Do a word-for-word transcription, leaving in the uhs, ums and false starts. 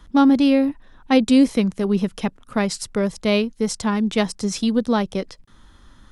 Mamma dear, I do think that we have kept Christ's birthday this time just as he would like it.